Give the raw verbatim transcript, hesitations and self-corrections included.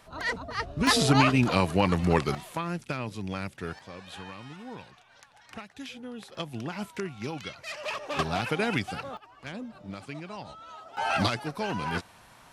This is a meeting of one of more than five thousand laughter clubs around the world. Practitioners of laughter yoga. They laugh at everything and nothing at all. Michael Coleman is